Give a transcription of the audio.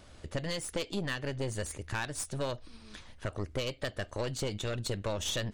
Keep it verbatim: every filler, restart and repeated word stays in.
četrnaeste i nagrade za slikarstvo fakulteta takođe Đorđe Bošan